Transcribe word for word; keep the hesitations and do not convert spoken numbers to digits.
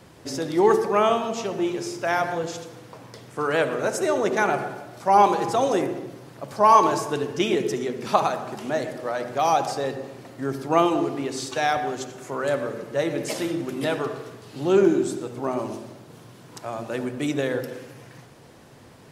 He said, your throne shall be established forever. That's the only kind of promise. It's only a promise that a deity of God could make, right? God said your throne would be established forever. That David's seed would never lose the throne. Uh, they would be there